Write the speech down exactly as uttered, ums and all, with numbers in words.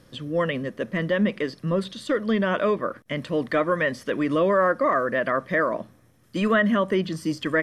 is warning that the pandemic is most certainly not over and told governments that we lower our guard at our peril. The U N Health Agency's director